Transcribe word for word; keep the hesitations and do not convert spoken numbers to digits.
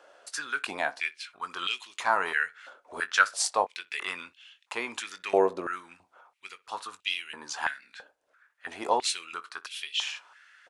Still looking at it, when the local carrier, who had just stopped at the inn, came to the door of the room with a pot of beer in his hand, and he also looked at the fish.